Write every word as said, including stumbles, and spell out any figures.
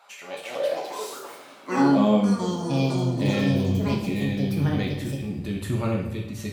Instrument transport. Um, and you can make two, do two hundred fifty-six